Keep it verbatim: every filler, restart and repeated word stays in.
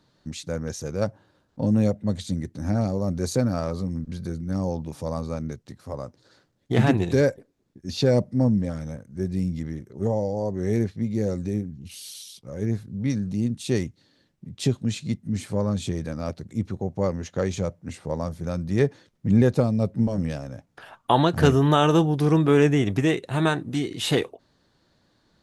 demişler mesela. Onu yapmak için gittin. Ha ulan desene ağzım biz de ne oldu falan zannettik falan. Gidip Yani de şey yapmam yani dediğin gibi. Ya abi herif bir geldi. Herif bildiğin şey çıkmış gitmiş falan şeyden artık ipi koparmış kayış atmış falan filan diye millete anlatmam yani. ama Hani kadınlarda bu durum böyle değil. Bir de hemen bir şey